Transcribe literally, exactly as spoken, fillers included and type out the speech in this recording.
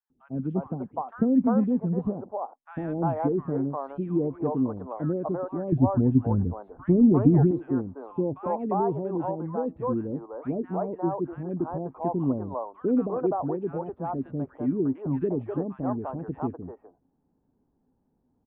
Under the spot. Terms and conditions apply. Hi, I'm Jay Farner, C E O of Quick and Loan, America's largest mortgage lender. Spring will be here soon, so if finding a new home is on your to-do list, right now is the time to call Quick and Loan. Learn about which mortgage options make sense for you and get a jump on your competition.